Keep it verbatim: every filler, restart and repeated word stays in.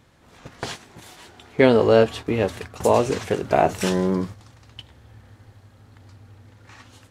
Here on the left we have the closet for the bathroom.